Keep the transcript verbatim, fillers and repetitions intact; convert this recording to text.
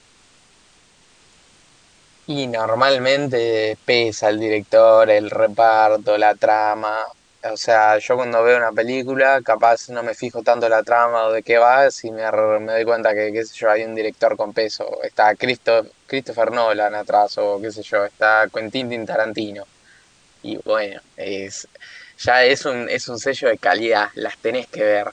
Y normalmente pesa el director, el reparto, la trama. O sea, yo cuando veo una película, capaz no me fijo tanto la trama o de qué va, si me, ar- me doy cuenta que, qué sé yo, hay un director con peso. Está Christo- Christopher Nolan atrás, o qué sé yo, está Quentin Tarantino. Y bueno, es, ya es un, es un sello de calidad, las tenés que ver.